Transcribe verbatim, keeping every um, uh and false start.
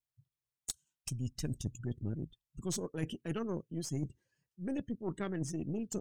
to be tempted to get married. Because, like, I don't know, you said, many people come and say, Milton,